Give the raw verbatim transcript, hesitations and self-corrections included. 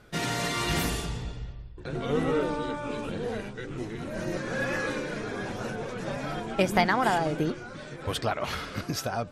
¿Está enamorada de ti? Pues claro, está